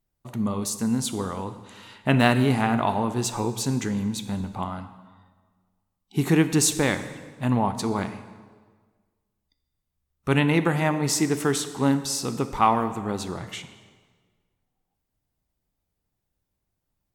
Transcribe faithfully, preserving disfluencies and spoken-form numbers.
loved most in this world, and that he had all of his hopes and dreams pinned upon. He could have despaired and walked away. But in Abraham we see the first glimpse of the power of the resurrection.